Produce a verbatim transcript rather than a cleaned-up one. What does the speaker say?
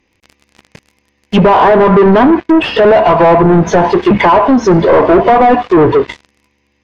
Die bei einer benannten Stelle erworbenen Zertifikate sind europaweit gültig.